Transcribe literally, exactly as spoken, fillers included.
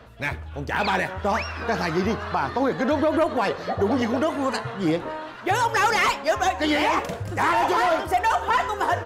Nè, con trả ba nè. Đó, cái thằng gì đi, bà tối ngày cứ rốt rốt rốt hoài. Đừng có gì cũng rốt luôn. Gì vậy? Giữ ông đâu nè, giữ ông. Cái gì vậy? Trả lại cho tôi. Sẽ đốt hết con mình.